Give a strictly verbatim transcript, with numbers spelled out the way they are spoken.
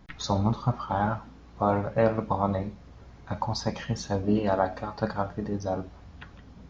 Son autre frère, Paul L. Braunig, a consacré sa vie à la cartographie des Alpes.